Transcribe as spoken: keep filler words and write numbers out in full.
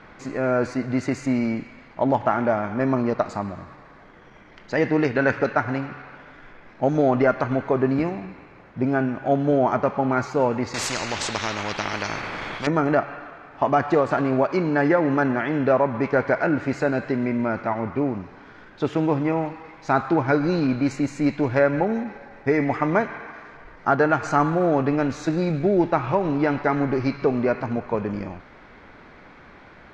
di sisi Allah Ta'ala memang dia tak sama. Saya tulis dalam kertas ni, umur di atas muka dunia dengan umur ataupun masa di sisi Allah Subhanahu Wa Ta'ala. Memang tak? Hak baca saat ni, wa inna yawman 'inda rabbika ka alfi sanatin mimma ta'udun. Sesungguhnya satu hari di sisi Tuhanmu, hei Muhammad, adalah sama dengan seribu tahun yang kamu duk hitung di atas muka dunia.